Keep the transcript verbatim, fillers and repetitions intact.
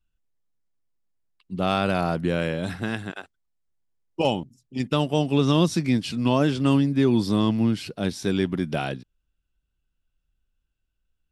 Da Arábia, é. Bom, então a conclusão é o seguinte: nós não endeusamos as celebridades.